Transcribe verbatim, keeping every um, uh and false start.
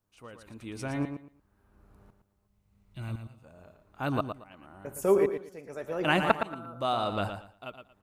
where it's confusing. And I love that. I love Grimer. That's so interesting because I feel like and I fucking love. Uh, uh,